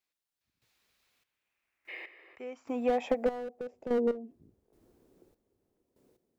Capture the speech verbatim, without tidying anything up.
песня я шагаю по столу.